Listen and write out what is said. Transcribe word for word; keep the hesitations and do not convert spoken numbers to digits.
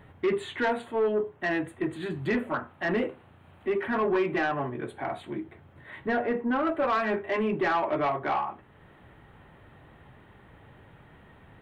it's stressful and it's, it's just different. And it, it kind of weighed down on me this past week. Now, it's not that I have any doubt about God.